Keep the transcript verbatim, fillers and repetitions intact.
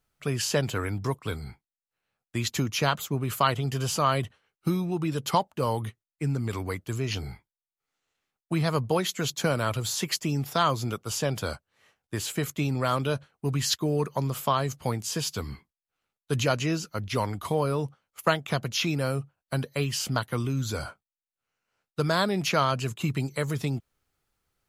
plays center in Brooklyn. These two chaps will be fighting to decide who will be the top dog in the middleweight division. We have a boisterous turnout of sixteen thousand at the center. This fifteen-rounder will be scored on the five-point system. The judges are John Coyle, Frank Cappuccino, and Ace Macaluza. The man in charge of keeping everything